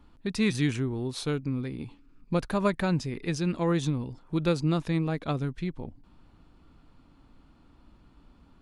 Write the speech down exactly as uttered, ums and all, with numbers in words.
It is usual, certainly, but Cavalcanti is an original who does nothing like other people.